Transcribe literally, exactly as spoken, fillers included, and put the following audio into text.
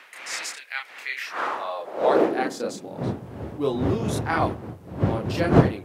consistent application of market access laws will lose out on generating